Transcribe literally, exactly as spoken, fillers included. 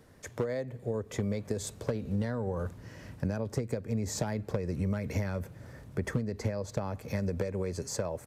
bread or to make this plate narrower, and that'll take up any side play that you might have between the tailstock and the bedways itself.